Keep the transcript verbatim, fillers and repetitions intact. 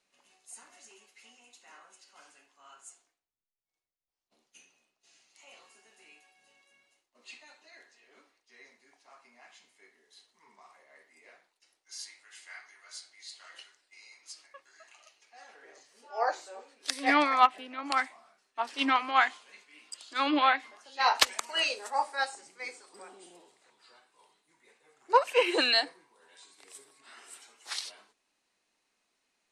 Summer's Eve pH Balanced Cleansing Cloths. Hail to the V. What you got there, Duke? Jay and Duke talking action figures. My idea. The secret family recipe starts with beans and more? No more, Muffy, no more. Muffy, no more. No more. That's enough. It's clean. Her whole face is face is clean. Muffin!